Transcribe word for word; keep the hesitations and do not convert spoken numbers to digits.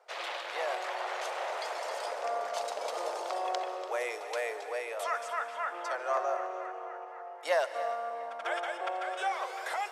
Yeah. Way, way, way up. Turn it all up. Yeah.